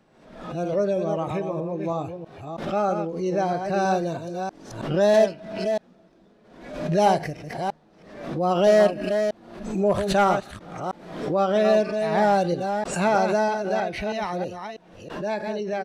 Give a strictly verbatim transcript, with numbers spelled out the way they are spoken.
العلماء رحمهم الله قالوا إذا كان غير ذاكر وغير مختار وغير عالم هذا لا شيء عليه، لكن إذا